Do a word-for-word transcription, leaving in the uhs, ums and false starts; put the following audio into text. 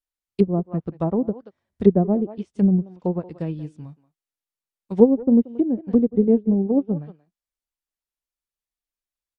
и властный подбородок придавали истину мужского эгоизма. Волосы мужчины были прилежно уложены,